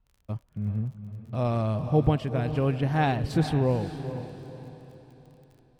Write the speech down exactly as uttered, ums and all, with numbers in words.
mm-hmm. uh, a whole bunch of guys, Joe Jihad, Cicero,